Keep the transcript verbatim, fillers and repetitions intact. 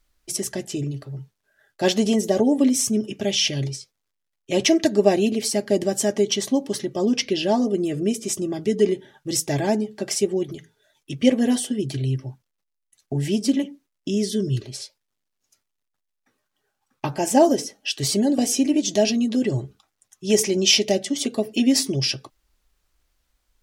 вместе с Котельниковым. Каждый день здоровались с ним и прощались. И о чем-то говорили, всякое двадцатое число после получки жалования вместе с ним обедали в ресторане, как сегодня, и первый раз увидели его. Увидели и изумились. Оказалось, что Семен Васильевич даже не дурен, если не считать усиков и веснушек,